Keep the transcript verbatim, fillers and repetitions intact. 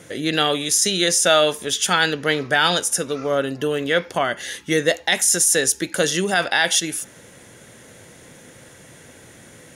You know, you see yourself as trying to bring balance to the world and doing your part. You're the exorcist because you have actually